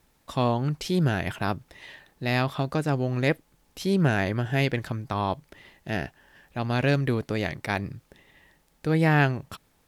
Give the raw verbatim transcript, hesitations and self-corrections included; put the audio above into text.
ของที่หมายครับแล้วเขาก็จะวงเล็บที่หมายมาให้เป็นคำตอบอ่ะเรามาเริ่มดูตัวอย่างกันตัวอย่าง